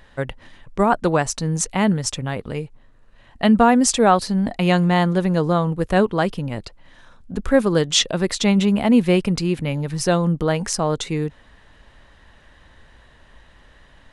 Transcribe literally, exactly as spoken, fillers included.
brought the Westons and Mister Knightley, and by Mister Elton, a young man living alone without liking it, the privilege of exchanging any vacant evening of his own blank solitude